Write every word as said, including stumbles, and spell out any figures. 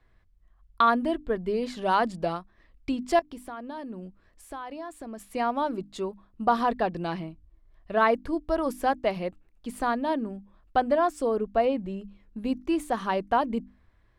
ਆਂਧਰਾ ਪ੍ਰਦੇਸ਼ ਰਾਜ ਦਾ ਟੀਚਾ ਕਿਸਾਨਾਂ ਨੂੰ ਸਾਰੀਆਂ ਸਮੱਸਿਆਵਾਂ ਵਿੱਚੋਂ ਬਾਹਰ ਕੱਢਣਾ ਹੈ। ਰਾਏਥੂ ਭਰੋਸਾ ਤਹਿਤ ਕਿਸਾਨਾਂ ਨੂੰ ਪੰਦਰਾਂ ਸੌ ਰੁਪਏ, ਦੀ ਵਿੱਤੀ ਸਹਾਇਤਾ ਦਿੱਤੀ